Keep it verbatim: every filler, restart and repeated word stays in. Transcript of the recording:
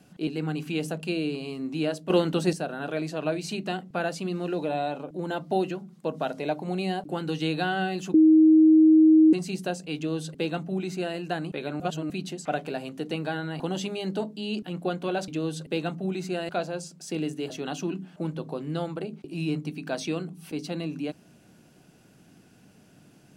Eh, le manifiesta que en días pronto se estarán a realizar la visita para asimismo lograr un apoyo por parte de la comunidad. Cuando llega el censistas, ellos pegan publicidad del DANE, pegan un son fiches para que la gente tenga conocimiento, y en cuanto a las ellos pegan publicidad de casas, se les deja acción azul junto con nombre, identificación, fecha en el día.